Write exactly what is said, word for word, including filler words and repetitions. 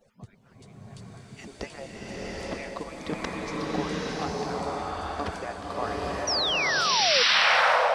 And then we're going to place the coordinate of that card.